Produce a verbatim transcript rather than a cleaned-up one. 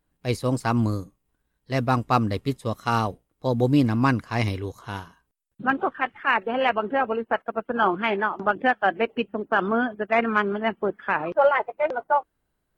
ไป สองสาม มื้อและบางปั๊มได้ปิดชั่วคราวเพราะบ่มีน้ำมันขายให้ลูกค้ามันก็ขาดขาดอยู่แล้วบางเทื่อบริษัทก็บ่สนองให้เนาะบางเทื่อก็ได้ปิด สองสาม มื้อจะได้น้ำมันมันยังเปิดขายส่วนหลายจะเป็นมาตก